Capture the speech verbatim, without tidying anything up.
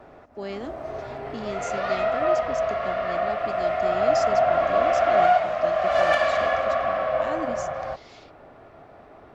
puedo y enseñándoles pues que también la opinión de ellos es valiosa e importante para nosotros como padres.